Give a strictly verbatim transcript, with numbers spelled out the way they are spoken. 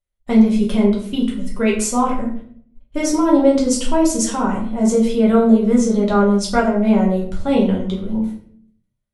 and if he can defeat with great slaughter, his monument is twice as high as if he had only visited on his brother man a plain undoing.